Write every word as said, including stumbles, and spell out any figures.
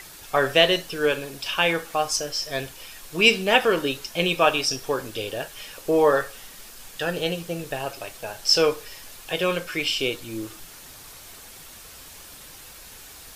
are vetted through an entire process, and we've never leaked anybody's important data or done anything bad like that. So I don't appreciate you